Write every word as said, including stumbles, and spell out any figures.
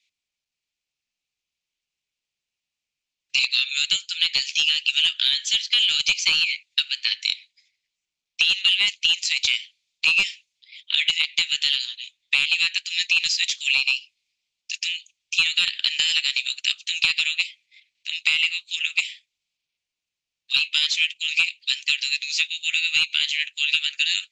देखो तो तुमने गलती कहा कि मतलब आंसर का लॉजिक सही है, अब बताते हैं। तीन बल्ब है, तीन स्विच है, ठीक है, और डिफेक्टिव पता लगाना है। पहली बात तो तुमने तीनों स्विच खोले नहीं, तो तुम तीनों का अंदाजा लगा नहीं पाओगे। तो अब तुम क्या करोगे, तुम पहले को खोलोगे, वही पाँच मिनट खोल के बंद कर दोगे, दूसरे को खोलोगे, वही पाँच मिनट खोल के बंद कर दोगे,